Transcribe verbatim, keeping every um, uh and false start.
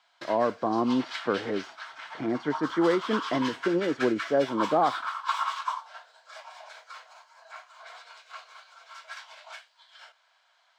are bummed for his cancer situation. And the thing is, what he says in the doc,